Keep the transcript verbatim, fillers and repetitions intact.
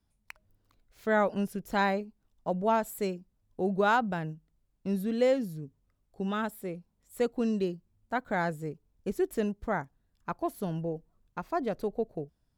Frau Nsutai, Obuasi, Oguaban, Nzulezu, Kumasi, Sekunde, Takraze, Esutin Pra, Akosombo, Afajatokoko.